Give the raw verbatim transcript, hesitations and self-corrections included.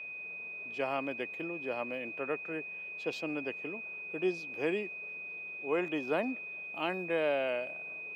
जहाँ आम देखिलु जहाँ आम इंट्रोडक्टरी सेशन में देखिलु it is very well designed and